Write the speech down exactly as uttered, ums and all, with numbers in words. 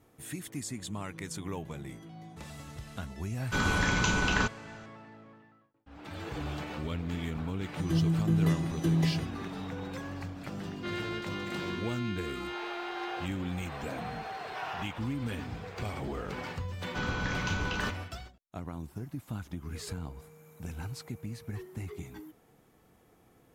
fifty-six markets globally. And we are here. One million molecules of underarm protection. One day, you'll need them. Degree Men Power. Around thirty-five degrees south, the landscape is breathtaking.